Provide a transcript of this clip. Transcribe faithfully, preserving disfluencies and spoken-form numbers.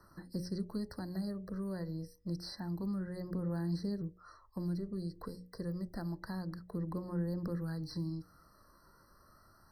ekirikwetwa Nile Breweries nikishangwa omu rurembo rwa Njeru omuri Bwikwe kilomita mukaaga kuruga omu rurembo rwa Jinju.